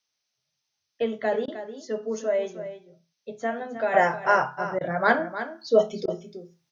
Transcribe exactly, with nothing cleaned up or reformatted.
El cadí se opuso a ello, echando en cara a Abderramán su actitud.